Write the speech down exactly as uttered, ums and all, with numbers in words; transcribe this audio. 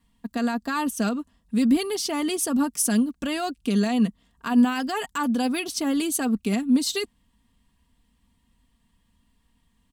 कलाकारसभ विभिन्न शैलीसभक सङ्ग प्रयोग कयलनि आ नागर आ द्रविड़ शैलीसभकेँ मिश्रित